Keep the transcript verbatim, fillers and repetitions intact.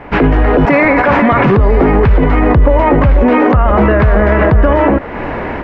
Take off my clothes, oh bless me, Father. Don't